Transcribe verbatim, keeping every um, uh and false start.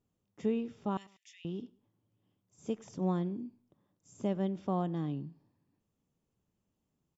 three five three six one seven four nine.